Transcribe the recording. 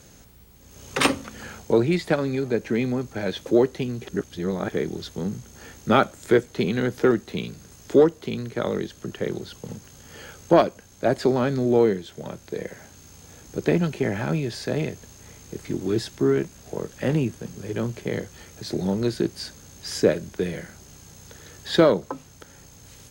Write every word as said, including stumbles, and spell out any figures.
Well, he's telling you that Dreamwimp has fourteen calories per tablespoon, not fifteen or thirteen, fourteen calories per tablespoon. But that's a line the lawyers want there. But they don't care how you say it. If you whisper it or anything, they don't care, as long as it's said there. So,